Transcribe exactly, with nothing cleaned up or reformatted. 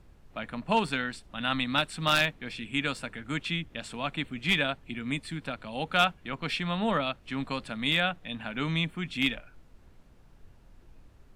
By composers, Manami Matsumae, Yoshihiro Sakaguchi, Yasuaki Fujita, Hiromitsu Takaoka, Yoko Shimomura, Junko Tamiya, and Harumi Fujita.